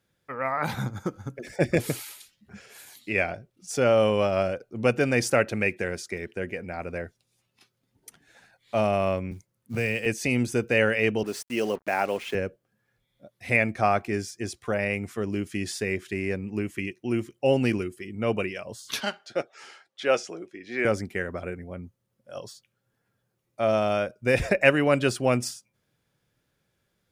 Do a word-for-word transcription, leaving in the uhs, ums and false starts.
Yeah. So, uh, but then they start to make their escape. They're getting out of there. Um, they, it seems that they are able to steal a battleship. Hancock is is praying for Luffy's safety, and Luffy, Luffy only Luffy, nobody else, just Luffy. She doesn't care about anyone else. Uh, they, everyone just wants